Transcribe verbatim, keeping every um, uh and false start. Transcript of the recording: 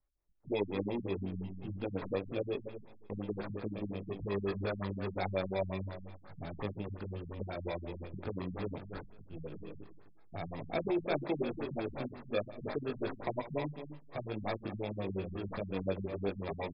I think that's good that I think that because of the commitment, I mean, I think one of the things that they have been able to